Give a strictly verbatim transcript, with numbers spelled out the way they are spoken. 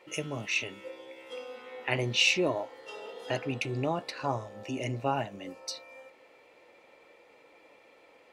immersion and ensure that we do not harm the environment.